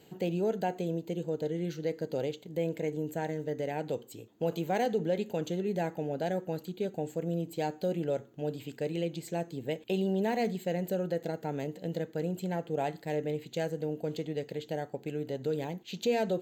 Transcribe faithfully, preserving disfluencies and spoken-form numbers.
anterior datei emiterii hotărârii judecătorești de încredințare în vederea adopției. Motivarea dublării concediului de acomodare o constituie, conform inițiatorilor modificării legislative, eliminarea diferențelor de tratament între părinții naturali care beneficiază de un concediu de creștere a copilului de doi ani și cei adoptați